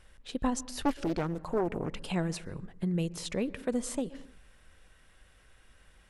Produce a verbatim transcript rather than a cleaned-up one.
She passed swiftly down the corridor to Kara's room and made straight for the safe.